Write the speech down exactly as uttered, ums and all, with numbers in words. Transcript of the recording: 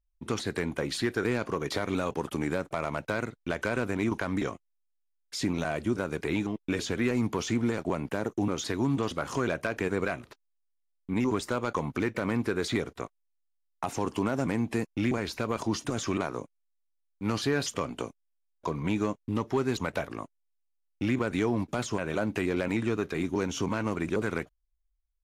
setenta y siete de aprovechar la oportunidad para matar, la cara de Niu cambió. Sin la ayuda de Teigu, le sería imposible aguantar unos segundos bajo el ataque de Brandt. Niu estaba completamente desierto. Afortunadamente, Liwa estaba justo a su lado. No seas tonto. Conmigo, no puedes matarlo. Liwa dio un paso adelante y el anillo de Teigu en su mano brilló de re.